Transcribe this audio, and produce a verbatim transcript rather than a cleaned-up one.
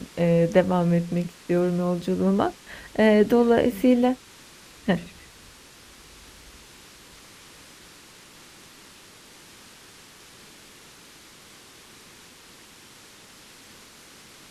Eee, devam etmek istiyorum yolculuğuma. Eee, dolayısıyla Heh.